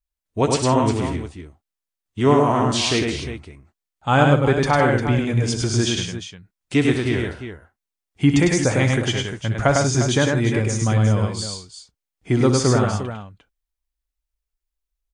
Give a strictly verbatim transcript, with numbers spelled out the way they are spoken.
What's wrong with you? Your arm's shaking. I am a bit tired of being in this position. Give it here. He takes the handkerchief and presses it gently against my nose. He looks around.